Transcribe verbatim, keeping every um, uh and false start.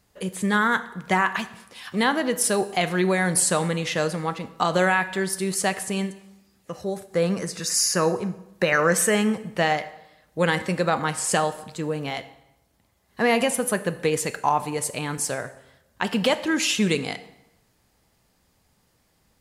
It's not that... I, now that it's so everywhere in so many shows and watching other actors do sex scenes, the whole thing is just so embarrassing that when I think about myself doing it... I mean, I guess that's like the basic obvious answer. I could get through shooting it.